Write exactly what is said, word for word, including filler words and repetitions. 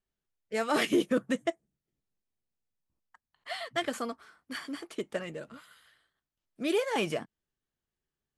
やばいよね。なんかその、な、なんて言ったらいいんだろう。見れないじゃん。